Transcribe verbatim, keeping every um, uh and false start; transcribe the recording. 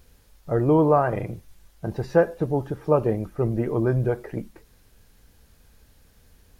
are low-lying and susceptible to flooding from the Olinda Creek.